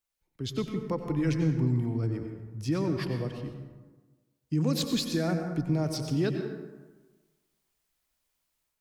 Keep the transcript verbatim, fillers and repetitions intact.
Преступник по-прежнему был неуловим. Дело ушло в архив. И вот спустя пятнадцать лет